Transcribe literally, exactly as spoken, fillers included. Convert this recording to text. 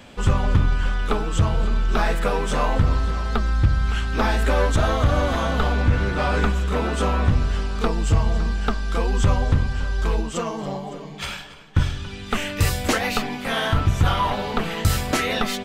Goes on, goes on, life goes on, life goes on, life goes on, goes on, goes on, goes on.